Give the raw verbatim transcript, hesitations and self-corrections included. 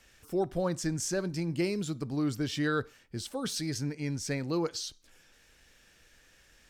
Four points in seventeen games with the Blues this year, his first season in Saint Louis.